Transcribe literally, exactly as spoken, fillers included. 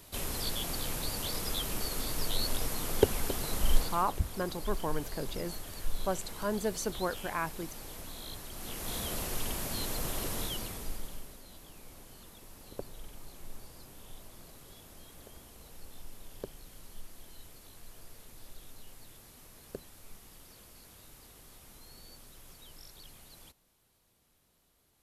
Top mental performance coaches, plus tons of support for athletes.